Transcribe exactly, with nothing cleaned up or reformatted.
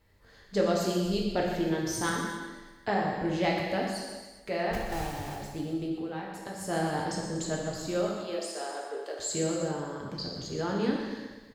Llavors sigui per finançar eh, projectes que eh, estiguin vinculats a la conservació i a la protecció de la Posidònia,